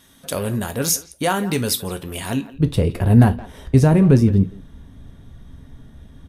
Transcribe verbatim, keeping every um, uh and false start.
ጨውልና ደርስ የአንድ መስመር ዕድሜ ያህል ብቻ ይቀረናል። የዛሬም በዚህ